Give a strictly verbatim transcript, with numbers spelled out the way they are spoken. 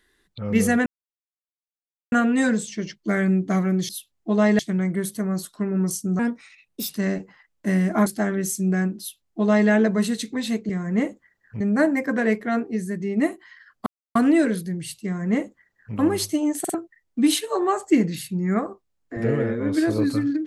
Biz Anladım. hemen anlıyoruz çocukların davranış olaylarına göz teması kurmamasından, işte e, göstermesinden, olaylarla başa çıkma şekli yani. Ne kadar ekran izlediğini anlıyoruz demişti yani. Ama Doğru. işte insan bir şey olmaz diye düşünüyor. Değil mi? Ee, ve Aslında biraz zaten üzüldüm